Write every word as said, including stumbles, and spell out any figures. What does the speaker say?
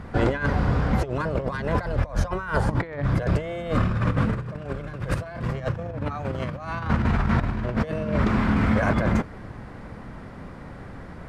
Ini cuman rumahnya kan kosong mas. Oke. Jadi kemungkinan besar dia tuh mau nyewa, mungkin ya ada.